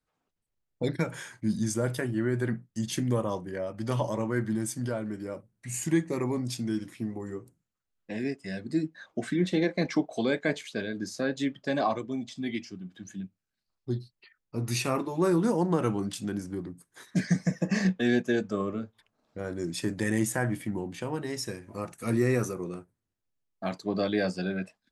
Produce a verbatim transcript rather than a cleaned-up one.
Kanka izlerken yemin ederim içim daraldı ya. Bir daha arabaya binesim gelmedi ya. Biz sürekli arabanın içindeydik film boyu. Evet ya, bir de o filmi çekerken çok kolaya kaçmışlar herhalde. Sadece bir tane arabanın içinde geçiyordu bütün film. Dışarıda olay oluyor, onun arabanın içinden izliyorduk. Evet, evet, doğru. Yani şey deneysel bir film olmuş ama neyse artık Ali'ye yazar o da. Artık o da Ali yazar, evet.